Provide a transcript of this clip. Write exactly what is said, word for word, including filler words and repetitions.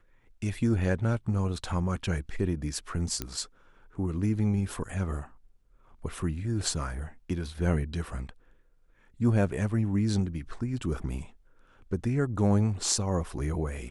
If you had not noticed how much I pitied these princes, who were leaving me forever. But for you, sire, it is very different. You have every reason to be pleased with me, but they are going sorrowfully away.